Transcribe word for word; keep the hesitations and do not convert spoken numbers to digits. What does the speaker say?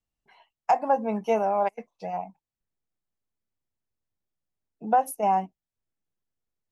اجمد من كده ما لقيتش يعني. بس يعني